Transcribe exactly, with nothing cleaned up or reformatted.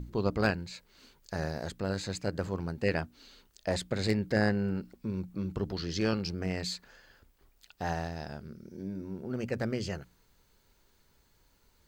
Podaplans, eh, el Pla de l'Estat de Formentera, es presenten mm, proposicions més eh, una miqueta més generals